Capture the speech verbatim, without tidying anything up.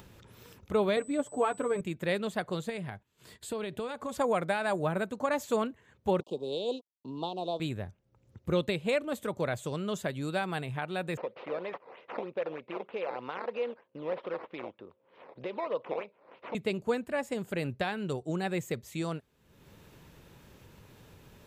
Proverbios cuatro veintitrés nos aconseja: sobre toda cosa guardada, guarda tu corazón, porque de él mana la vida. Proteger nuestro corazón nos ayuda a manejar las decepciones sin permitir que amarguen nuestro espíritu. De modo que, si te encuentras enfrentando una decepción,